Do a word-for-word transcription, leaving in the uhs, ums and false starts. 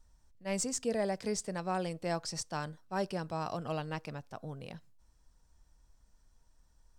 Näin siis kirjailija Kristiina Wallin teoksestaan Vaikeampaa on olla näkemättä unia.